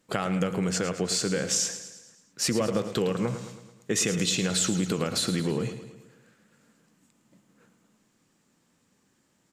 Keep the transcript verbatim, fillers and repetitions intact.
Canda come se la possedesse. Si guarda attorno e si avvicina subito verso di voi.